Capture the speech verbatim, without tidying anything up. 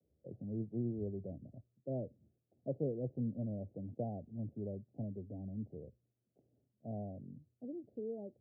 Like, we we really don't know. But that's a, that's an interesting thought once you like kind of dig down into it. Um, I think too, like